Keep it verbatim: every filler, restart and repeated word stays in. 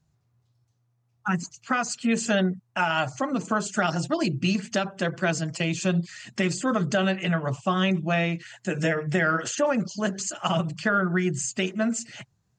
I think the prosecution uh, from the first trial has really beefed up their presentation. They've sort of done it in a refined way. That they're they're showing clips of Karen Read's statements